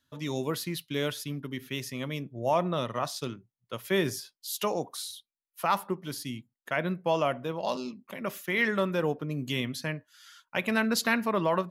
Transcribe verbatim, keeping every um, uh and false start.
the overseas players seem to be facing. I mean, Warner, Russell, the Fizz, Stokes, Faf du Plessis, Kieran Pollard, they've all kind of failed on their opening games. And I can understand for a lot of